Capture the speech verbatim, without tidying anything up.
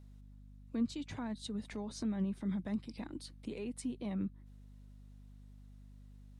When she tried to withdraw some money from her bank account, the A T M